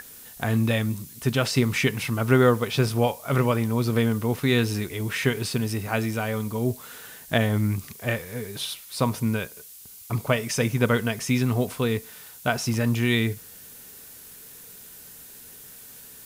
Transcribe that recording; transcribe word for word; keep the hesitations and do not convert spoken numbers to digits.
And um, to just see him shooting from everywhere, which is what everybody knows of Eamon Brophy, is he'll shoot as soon as he has his eye on goal. Um, it, it's something that I'm quite excited about next season. Hopefully that's his injury